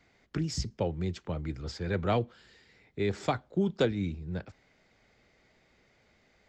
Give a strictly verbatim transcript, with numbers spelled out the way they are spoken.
principalmente com a amígdala cerebral, é, faculta-lhe, né,